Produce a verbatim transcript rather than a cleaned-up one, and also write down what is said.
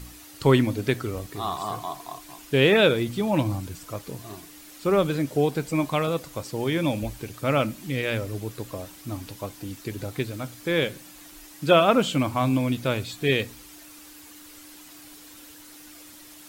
問いも出てくるわけですよ。ああああで エーアイ は生き物なんですかと、うん、それは別に鋼鉄の体とかそういうのを持ってるから エーアイ はロボットかなんとかって言ってるだけじゃなくて、じゃあある種の反応に対して